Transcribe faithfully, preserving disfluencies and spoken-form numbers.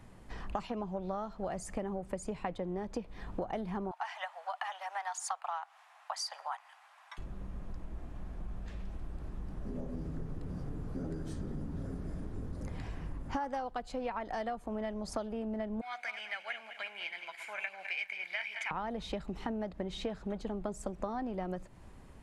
رحمه الله وأسكنه فسيح جناته وألهم أهله وألهمنا الصبر والسلوان. هذا وقد شيع الآلاف من المصلين من المواطنين والمقيمين المغفور له بإذن الله تعالى الشيخ محمد بن الشيخ مجرم بن سلطان إلى مثوى